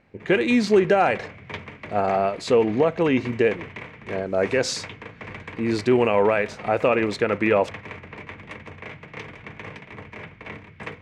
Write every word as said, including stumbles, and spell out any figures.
He could have easily died. Uh, so luckily he didn't. And I guess he's doing all right. I thought he was going to be off